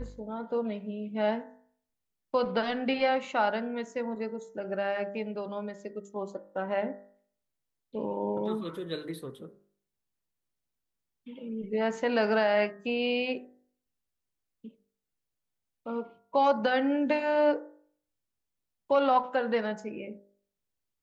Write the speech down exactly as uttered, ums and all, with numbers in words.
सुना तो नहीं है। कोदंड या शारंग में से मुझे कुछ लग रहा है कि इन दोनों में से कुछ हो सकता है। तो सोचो सोचो जल्दी सोचो। मुझे ऐसे लग रहा है कि अ, कोदंड को लॉक कर देना चाहिए।